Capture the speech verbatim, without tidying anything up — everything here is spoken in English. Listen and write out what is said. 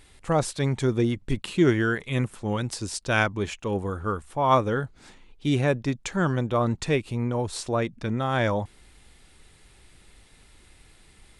Trusting to the peculiar influence established over her father, he had determined on taking no slight denial.